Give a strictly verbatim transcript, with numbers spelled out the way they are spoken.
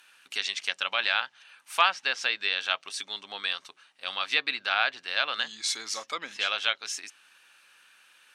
que a gente quer trabalhar, faz dessa ideia já para o segundo momento, é uma viabilidade dela, né? Isso, exatamente. Se ela já... Se,